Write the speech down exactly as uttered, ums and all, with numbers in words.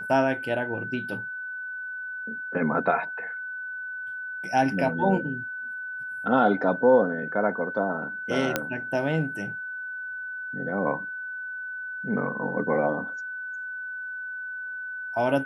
portada que era gordito. Te mataste. Al Capone. Ah, Al Capone, cara cortada. Claro. Exactamente. Mirá vos. No, no me acordaba. Ahora